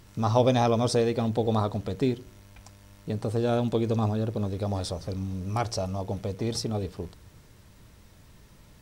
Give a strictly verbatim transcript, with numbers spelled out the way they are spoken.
más jóvenes a lo mejor se dedican un poco más a competir, y entonces ya un poquito más mayores pues nos dedicamos a eso, a hacer marchas, no a competir, sino a disfrutar.